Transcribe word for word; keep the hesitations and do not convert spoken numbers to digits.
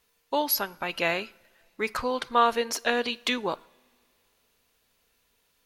all sung by Gaye, recalled Marvin's early doo-wop.